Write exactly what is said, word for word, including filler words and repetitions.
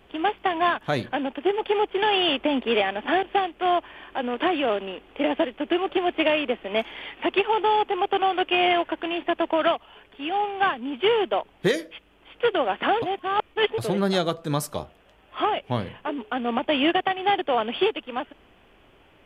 きましたが、はい、あのとても気持ちのいい天気で、あのさんさんとあの太陽に照らされてとても気持ちがいいですね。先ほど手元の温度計を確認したところ、気温がにじゅうど、え湿度がさんじゅうさんパーセント。そんなに上がってますか。はい、はい、あのあのまた夕方になるとあの冷えてきます。